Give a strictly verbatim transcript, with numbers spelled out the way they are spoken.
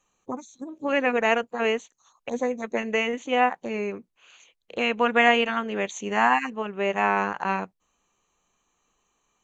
Por fin pude lograr otra vez esa independencia, eh, eh, volver a ir a la universidad, volver a, a